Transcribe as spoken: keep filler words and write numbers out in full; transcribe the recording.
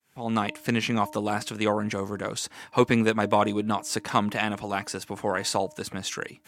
all night, finishing off the last of the orange overdose, hoping that my body would not succumb to anaphylaxis before I solved this mystery.